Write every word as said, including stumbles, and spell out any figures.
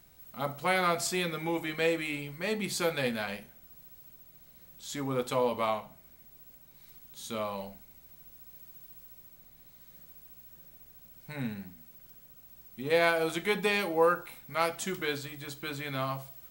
I'm planning on seeing the movie maybe maybe Sunday night. See what it's all about. So, hmm. Yeah, it was a good day at work. Not too busy, just busy enough.